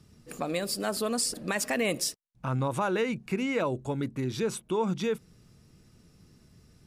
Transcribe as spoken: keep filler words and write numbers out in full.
Equipamentos nas zonas mais carentes. A nova lei cria o Comitê Gestor de